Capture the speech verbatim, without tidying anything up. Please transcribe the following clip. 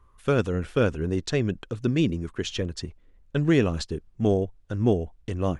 further and further in the attainment of the meaning of Christianity, and realized it more and more in life.